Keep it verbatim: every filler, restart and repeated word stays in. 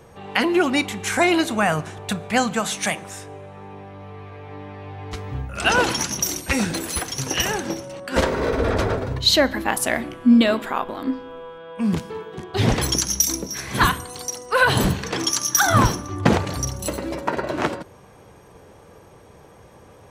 And you'll need to trail as well to build your strength. Sure, Professor. No problem.